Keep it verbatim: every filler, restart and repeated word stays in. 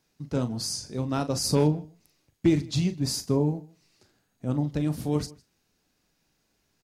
Cantamos, eu nada sou, perdido estou, eu não tenho força.